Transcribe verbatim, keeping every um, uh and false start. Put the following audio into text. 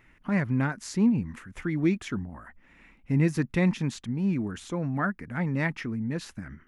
I have not seen him for three weeks or more, and his attentions to me were so marked I naturally missed them.